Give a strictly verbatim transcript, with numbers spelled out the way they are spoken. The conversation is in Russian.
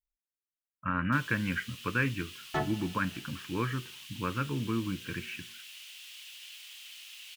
А она, конечно, подойдет, губы бантиком сложит, глаза голубые вытаращит.